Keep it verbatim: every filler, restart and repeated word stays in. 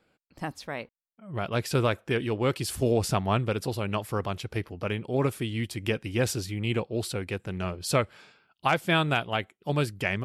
That's right. Right. Like, so like the, your work is for someone, but it's also not for a bunch of people. But in order for you to get the yeses, you need to also get the no's. So I found that like almost game,